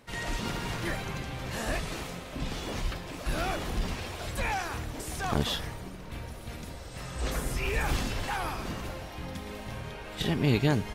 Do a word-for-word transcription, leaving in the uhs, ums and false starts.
Nice. She hit me again.